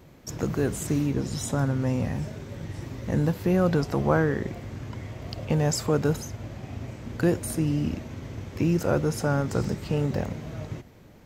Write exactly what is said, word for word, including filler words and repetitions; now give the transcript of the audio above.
The good seed is the Son of Man, and the field is the word. And as for the good seed, these are the sons of the kingdom.